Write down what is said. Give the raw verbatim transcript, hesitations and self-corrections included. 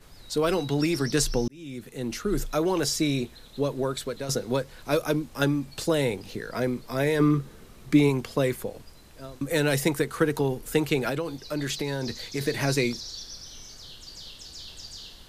So I don't believe or disbelieve in truth. I want to see what works, what doesn't. What I, I'm I'm playing here. I'm I am being playful, um, and I think that critical thinking. I don't understand if it has a